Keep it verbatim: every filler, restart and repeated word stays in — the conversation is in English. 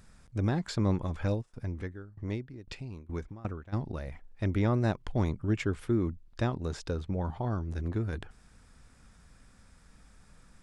The maximum of health and vigor may be attained with moderate outlay, and beyond that point, richer food doubtless does more harm than good.